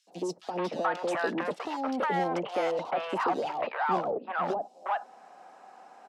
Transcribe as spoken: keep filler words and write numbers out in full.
It'd be fun to go through the plans and to help you figure out, you know, what